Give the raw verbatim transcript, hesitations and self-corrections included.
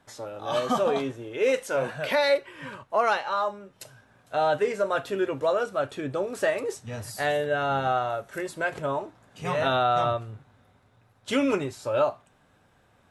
It's so easy. It's okay. All right. Um, uh, these are my two little brothers, my two 동생s. Yes. And uh, Prince Mac 형. 형. Um, 질문 있어요.